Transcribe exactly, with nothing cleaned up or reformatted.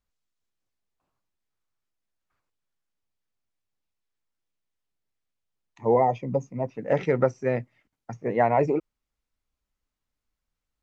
هو عشان بس مات في الاخر بس. بس يعني عايز اقول